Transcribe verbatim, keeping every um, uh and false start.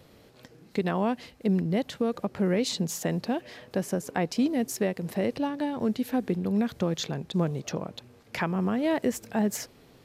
Genauer im Network Operations Center, das das I T-Netzwerk im Feldlager und die Verbindung nach Deutschland monitort. Kammermeier ist als